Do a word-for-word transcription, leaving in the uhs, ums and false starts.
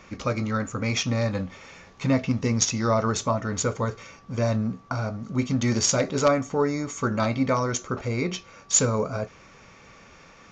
you plug in your information in and connecting things to your autoresponder and so forth, then um, we can do the site design for you for ninety dollars per page. So uh,